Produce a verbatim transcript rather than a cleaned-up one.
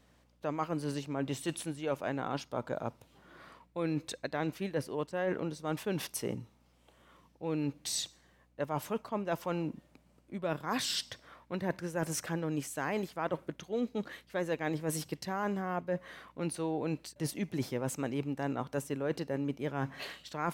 Da machen Sie sich mal, die sitzen Sie auf eine Arschbacke ab. Und dann fiel das Urteil und es waren fünfzehn. Und er war vollkommen davon überrascht und hat gesagt, das kann doch nicht sein, ich war doch betrunken, ich weiß ja gar nicht, was ich getan habe und so. Und das Übliche, was man eben dann auch, dass die Leute dann mit ihrer Strafe